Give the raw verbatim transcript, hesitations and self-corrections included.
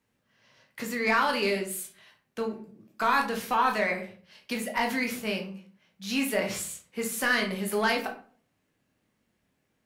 Because the reality is, the God the Father gives everything, Jesus, his son, his life